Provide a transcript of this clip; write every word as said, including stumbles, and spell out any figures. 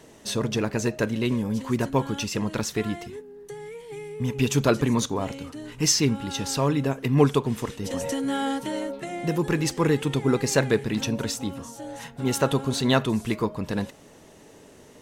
sorge la casetta di legno in cui da poco ci siamo trasferiti. Mi è piaciuta al primo sguardo. È semplice, solida e molto confortevole. Devo predisporre tutto quello che serve per il centro estivo. Mi è stato consegnato un plico contenente